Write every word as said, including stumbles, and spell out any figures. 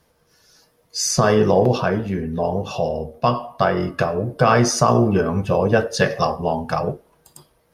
細佬喺元朗河北第九街收養左一隻流浪狗